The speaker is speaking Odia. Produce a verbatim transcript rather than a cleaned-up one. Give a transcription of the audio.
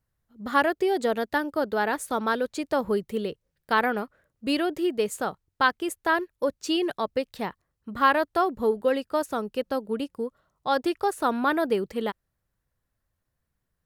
ଭାରତୀୟ ଜନତାଙ୍କ ଦ୍ୱାରା ସମାଲୋଚିତ ହୋଇଥିଲେ, କାରଣ ବିରୋଧୀ ଦେଶ ପାକିସ୍ତାନ ଓ ଚୀନ ଅପେକ୍ଷା ଭାରତ ଭୌଗୋଳିକ ସଙ୍କେତଗୁଡ଼ିକୁ ଅଧିକ ସମ୍ମାନ ଦେଉଥିଲା ।